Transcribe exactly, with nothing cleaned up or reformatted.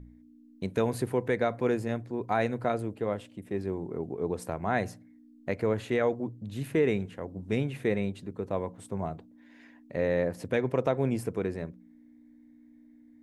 Então, se for pegar, por exemplo, aí no caso o que eu acho que fez eu, eu, eu gostar mais é que eu achei algo diferente, algo bem diferente do que eu estava acostumado. É, você pega o protagonista, por exemplo.